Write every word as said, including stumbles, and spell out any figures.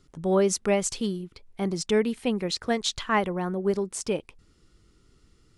The boy's breast heaved, and his dirty fingers clenched tight around the whittled stick.